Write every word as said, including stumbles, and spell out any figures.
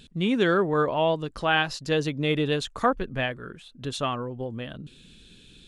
Neither were all the class designated as carpetbaggers dishonorable men.